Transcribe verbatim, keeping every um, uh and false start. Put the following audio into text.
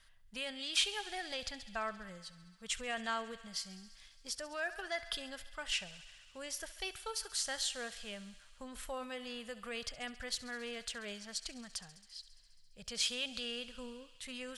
The unleashing of their latent barbarism, which we are now witnessing, is the work of that King of Prussia, who is the faithful successor of him whom formerly the great Empress Maria Theresa stigmatized. It is he indeed who, to use